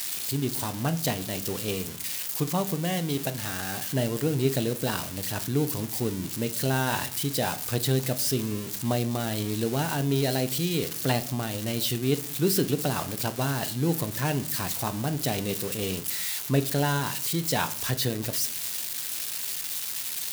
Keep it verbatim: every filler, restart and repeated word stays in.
ที่มีความมั่นใจในตัวเองคุณพ่อคุณแม่มีปัญหาในเรื่องนี้กันหรือเปล่านะครับลูกของคุณไม่กล้าที่จะเผชิญกับสิ่งใหม่ๆหรือว่ามีอะไรที่แปลกใหม่ในชีวิตรู้สึกหรือเปล่านะครับว่าลูกของท่านขาดความมั่นใจในตัวเองไม่กล้าที่จะเผชิญกับ